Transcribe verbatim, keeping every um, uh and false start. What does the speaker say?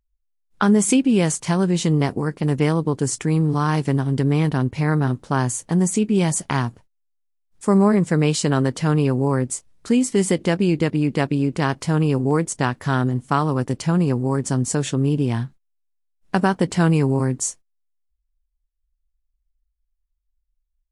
On the C B S television network and available to stream live and on demand on Paramount Plus and the C B S app. For more information on the Tony Awards, please visit w w w dot tony awards dot com and follow at the Tony Awards on social media. About the Tony Awards.